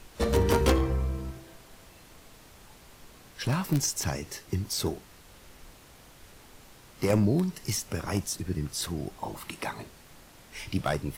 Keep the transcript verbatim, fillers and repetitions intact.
Schlafenszeit im Zoo. Der Mond ist bereits über dem Zoo aufgegangen. Die beiden